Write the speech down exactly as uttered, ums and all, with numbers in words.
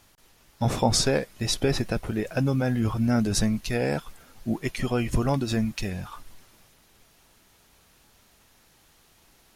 En français, l'espèce est appelée Anomalure nain de Zenker ou Écureuil volant de Zenker.